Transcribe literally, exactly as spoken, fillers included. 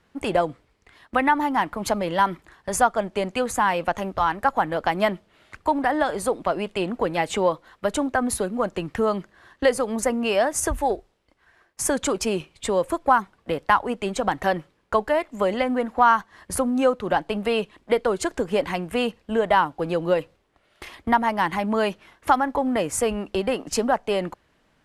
tỷ đồng. Vào năm hai nghìn không trăm mười lăm, do cần tiền tiêu xài và thanh toán các khoản nợ cá nhân, Cung đã lợi dụng vào uy tín của nhà chùa và trung tâm Suối Nguồn Tình Thương, lợi dụng danh nghĩa sư phụ, sư trụ trì chùa Phước Quang để tạo uy tín cho bản thân, cấu kết với Lê Nguyên Khoa, dùng nhiều thủ đoạn tinh vi để tổ chức thực hiện hành vi lừa đảo của nhiều người. Năm hai nghìn không trăm hai mươi, Phạm Văn Cung nảy sinh ý định chiếm đoạt tiền